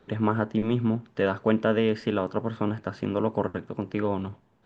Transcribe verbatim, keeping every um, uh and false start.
más a ti mismo, te das cuenta de si la otra persona está haciendo lo correcto contigo o no.